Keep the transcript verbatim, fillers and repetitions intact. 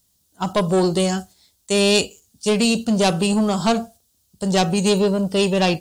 ਆਪਾਂ ਬੋਲਦੇ ਹਾਂ। ਤੇ ਜਿਹੜੀ ਪੰਜਾਬੀ ਹੁਣ ਹਰ ਪੰਜਾਬੀ ਦੇ ਵੀ ਕਈ ਵੈਰਾਈਟੀ